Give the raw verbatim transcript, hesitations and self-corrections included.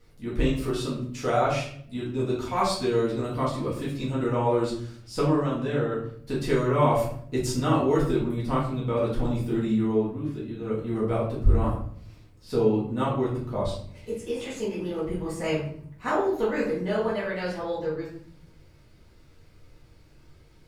You're paying for some trash. You, the, the cost there is going to cost you about fifteen hundred dollars, somewhere around there, to tear it off. It's not worth it when you're talking about a twenty, thirty-year-old roof that you're, gonna, you're about to put on. So not worth the cost. It's interesting to me when people say, how old's the roof? And no one ever knows how old the roof